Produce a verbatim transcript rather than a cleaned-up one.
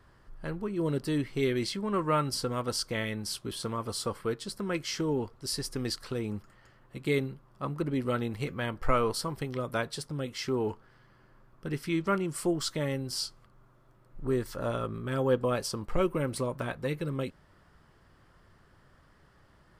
And what you want to do here is you want to run some other scans with some other software just to make sure the system is clean. Again, I'm going to be running Hitman Pro or something like that just to make sure. But if you're running full scans with um, Malwarebytes and programs like that, they're going to make